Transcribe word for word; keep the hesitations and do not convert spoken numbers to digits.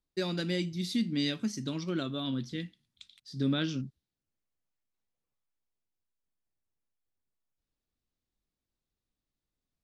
C'est en Amérique du Sud, mais après, c'est dangereux là-bas à moitié. C'est dommage.